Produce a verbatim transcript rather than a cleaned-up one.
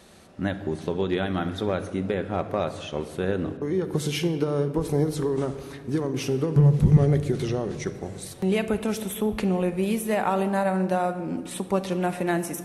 Neku oslobodio, ja imam i hrvatski i be ha pasoš, ali svejedno. Iako se čini da je Bosna i Hercegovina djelomično dobila, ima neki otežavajući okolnosti. Lijepo je to što su ukinuli vize, ali naravno da su potrebna financijska